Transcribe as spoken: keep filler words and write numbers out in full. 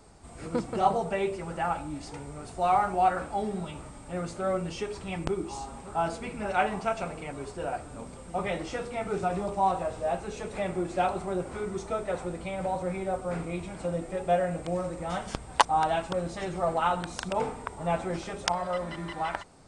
It was double baked and without yeast. I mean, it was flour and water only, and it was thrown in the ship's caboose. Uh, speaking of, I didn't touch on the caboose, did I? Nope. Okay, the ship's caboose, I do apologize for that. That's the ship's caboose. That was where the food was cooked. That's where the cannonballs were heated up for engagement so they'd fit better in the bore of the gun. Uh, that's where the sailors were allowed to smoke, and that's where the ship's armor would do black.